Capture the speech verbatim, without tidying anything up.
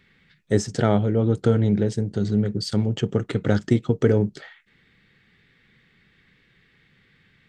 Este trabajo lo hago todo en inglés, entonces me gusta mucho porque practico, pero